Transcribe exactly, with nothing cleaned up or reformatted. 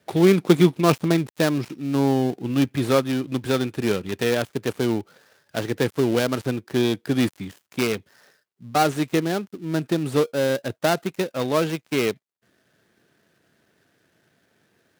concluindo com aquilo que nós também dissemos no, no, episódio, no episódio anterior, e até acho que até foi o, acho que até foi o Emerson que, que disse isto, que é, basicamente, mantemos a, a, a tática, a lógica é